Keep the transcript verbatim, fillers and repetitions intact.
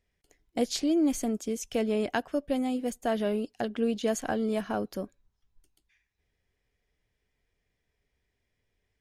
Eĉ li ne sentis, ke liaj akvoplenaj vestaĵoj algluiĝas al lia haŭto.